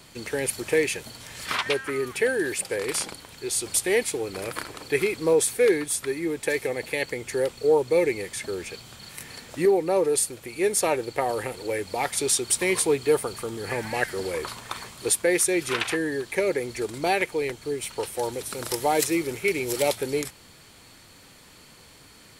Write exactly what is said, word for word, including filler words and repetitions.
and transportation. But the interior space is substantial enough to heat most foods that you would take on a camping trip or a boating excursion. You will notice that the inside of the Power Hunt Wave box is substantially different from your home microwave. The Space Age interior coating dramatically improves performance and provides even heating without the need